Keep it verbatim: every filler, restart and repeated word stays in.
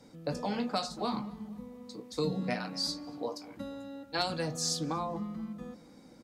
that only cost one to two cans of water. Now that's small